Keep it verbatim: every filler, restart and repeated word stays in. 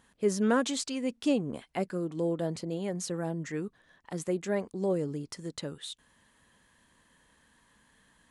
"His Majesty the King," echoed Lord Antony and Sir Andrew, as they drank loyally to the toast.